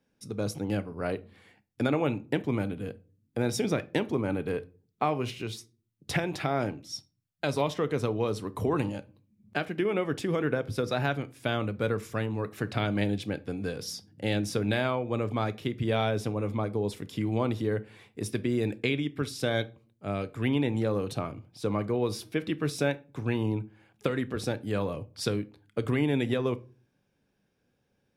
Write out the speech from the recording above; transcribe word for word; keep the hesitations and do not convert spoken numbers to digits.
It's the best thing ever, right? And then I went and implemented it. And then as soon as I implemented it, I was just ten times as awestruck as I was recording it. After doing over two hundred episodes, I haven't found a better framework for time management than this. And so now one of my K P Is and one of my goals for Q one here is to be in eighty percent uh, green and yellow time. So my goal is fifty percent green, thirty percent yellow. So a green and a yellow